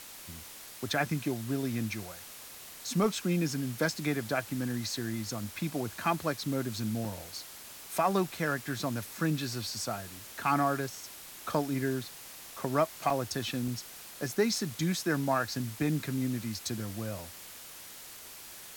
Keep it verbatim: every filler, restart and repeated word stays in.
which I think you'll really enjoy. Smokescreen is an investigative documentary series on people with complex motives and morals. Follow characters on the fringes of society, con artists, cult leaders, corrupt politicians, as they seduce their marks and bend communities to their will.